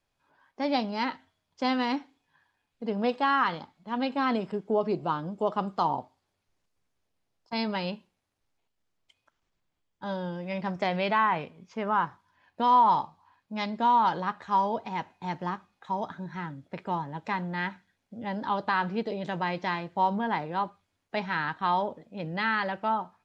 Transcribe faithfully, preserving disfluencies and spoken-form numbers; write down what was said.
ถ้าอย่างเงี้ยใช่ไหมถึงไม่กล้าเนี่ยถ้าไม่กล้านี่คือกลัวผิดหวังกลัวคำตอบใช่ไหมเออยังทำใจไม่ได้ใช่ป่ะก็งั้นก็รักเขาแอบแอบรักเขาห่างๆไปก่อนแล้วกันนะงั้นเอาตามที่ตัวเองสบายใจพร้อมเมื่อไหร่ก็ไปหาเขาเห็นหน้าแล้วก็